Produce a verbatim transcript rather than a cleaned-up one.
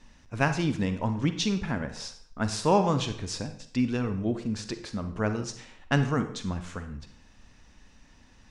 That evening, on reaching Paris, I saw Roger Cassette, dealer in walking sticks and umbrellas, and wrote to my friend.